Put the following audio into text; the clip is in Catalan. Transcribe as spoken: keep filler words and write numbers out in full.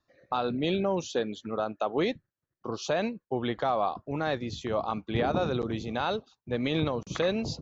El mil nou-cents noranta-vuit, Rossend publicava una edició ampliada de l'original de mil nou-cents